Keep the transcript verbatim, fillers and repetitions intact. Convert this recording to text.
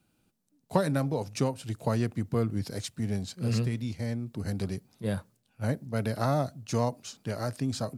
quite a number of jobs require people with experience, mm-hmm. a steady hand to handle it. Yeah. Right? But there are jobs, there are things out